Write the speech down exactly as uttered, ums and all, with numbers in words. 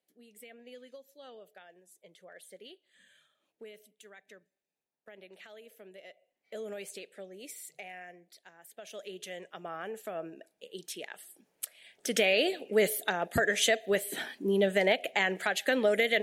We examined the illegal flow of guns into our city with Director Brendan Kelly from the Illinois State Police and uh, Special Agent Aman from A T F. Today, with uh, partnership with Nina Vinnick and Project Unloaded and